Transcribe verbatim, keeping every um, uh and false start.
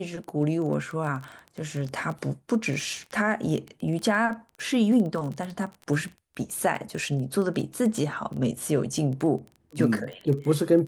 一直鼓励我说啊，就是它不不只是它也瑜伽是运动，但是它不是比赛，就是你做的比自己好，每次有进步就可以，嗯、就不是跟